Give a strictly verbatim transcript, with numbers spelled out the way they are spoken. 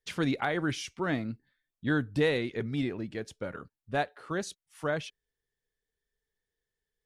for the Irish Spring, your day immediately gets better. That crisp, fresh